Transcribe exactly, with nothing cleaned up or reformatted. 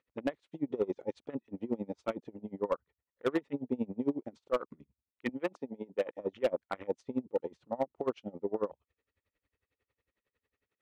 The next few days I spent in viewing the sights of New York, everything being new and startling, convincing me that as yet I had seen but a small portion of the world.